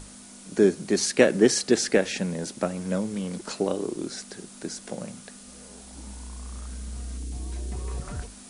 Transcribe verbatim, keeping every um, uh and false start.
the discuss this discussion is by no means closed at this point.